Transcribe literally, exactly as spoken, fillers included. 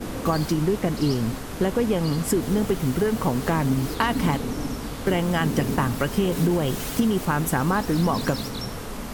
กรจีนด้วยกันเองแล้วก็ยังสืบเนื่องไปถึงเรื่องของการอ้าแขกแรงงานจากต่างประเทศด้วยที่มีความสามารถหรือเหมาะกับ